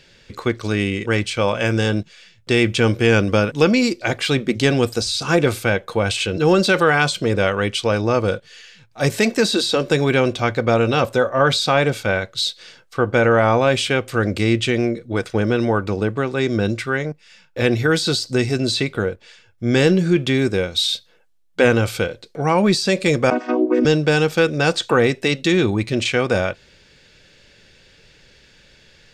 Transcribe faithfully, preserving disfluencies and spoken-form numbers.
quickly, Rachel, and then Dave, jump in. But let me actually begin with the side effect question. No one's ever asked me that, Rachel. I love it. I think this is something we don't talk about enough. There are side effects for better allyship, for engaging with women more deliberately, mentoring. And here's this, the hidden secret. Men who do this benefit. We're always thinking about how women benefit, and that's great. They do. We can show that.